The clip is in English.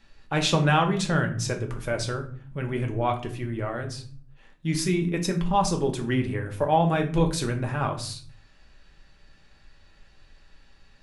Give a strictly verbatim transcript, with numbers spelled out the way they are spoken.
"I shall now return," said the professor, when we had walked a few yards. "You see, it's impossible to read here, for all my books are in the house."